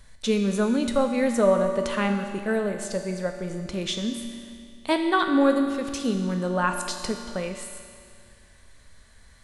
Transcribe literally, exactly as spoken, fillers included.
Jane was only twelve years old at the time of the earliest of these representations, and not more than fifteen when the last took place.